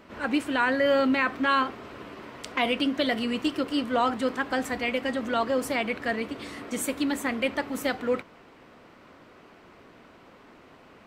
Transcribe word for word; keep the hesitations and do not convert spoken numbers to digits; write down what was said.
अभी फ़िलहाल मैं अपना एडिटिंग पे लगी हुई थी, क्योंकि व्लॉग जो था कल सैटरडे का जो व्लॉग है उसे एडिट कर रही थी, जिससे कि मैं संडे तक उसे अपलोड